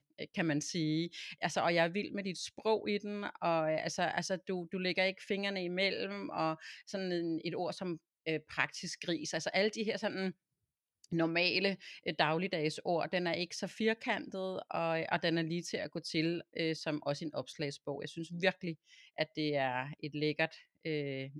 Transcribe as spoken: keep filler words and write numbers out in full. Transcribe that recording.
kan man sige, altså, og jeg er vild med dit sprog i den, og altså, altså du, du lægger ikke fingrene imellem, og sådan en, et ord som øh, praktisk gris, altså alle de her sådan normale øh, dagligdags ord, den er ikke så firkantet, og, og den er lige til at gå til, øh, som også en opslagsbog. Jeg synes virkelig, at det er et lækkert, øh,